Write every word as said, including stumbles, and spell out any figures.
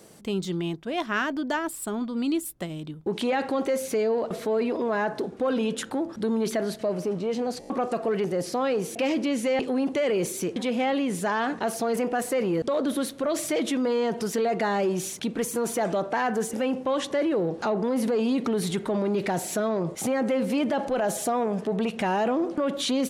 Entendimento errado da ação do Ministério. O que aconteceu foi um ato político do Ministério dos Povos Indígenas. O protocolo de intenções quer dizer o interesse de realizar ações em parceria. Todos os procedimentos legais que precisam ser adotados vêm posterior. Alguns veículos de comunicação, sem a devida apuração, publicaram notícias